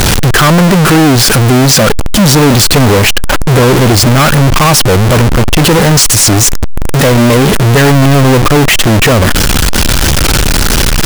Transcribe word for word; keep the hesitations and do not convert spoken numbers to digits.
The common degrees of these are easily distinguished, though it is not impossible, but in particular instances they may very nearly approach to each other.